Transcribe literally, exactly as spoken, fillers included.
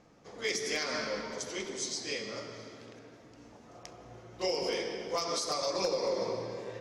Questi hanno costruito un sistema dove, quando stava loro